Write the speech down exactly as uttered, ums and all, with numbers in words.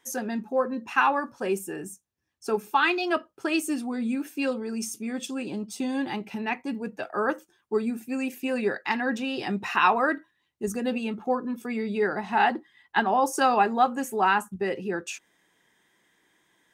some important power places. So finding a places where you feel really spiritually in tune and connected with the earth, where you really feel your energy empowered, is going to be important for your year ahead. And also, I love this last bit here.